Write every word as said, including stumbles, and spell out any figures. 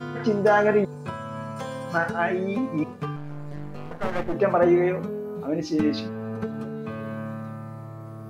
ചിന്താഗതി കുറ്റം പറയുകയോ അവന് ശേഷം